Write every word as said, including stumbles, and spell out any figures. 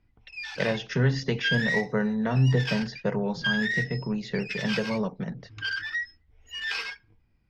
It has jurisdiction over non-defense federal scientific research and development.